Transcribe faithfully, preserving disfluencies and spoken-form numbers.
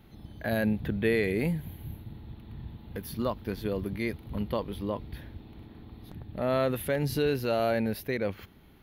And today it's locked as well. The gate on top is locked. Uh, the fences are in a state of